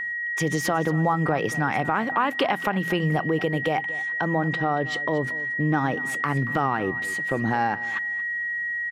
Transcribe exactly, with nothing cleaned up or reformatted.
to decide on one greatest night ever. I, I get a funny feeling that we're going to get a montage of nights and vibes from her.